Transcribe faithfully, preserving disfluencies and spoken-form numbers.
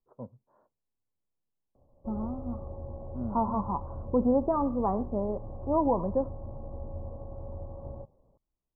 哦，嗯，好好好，我觉得这样子完全，因为我们就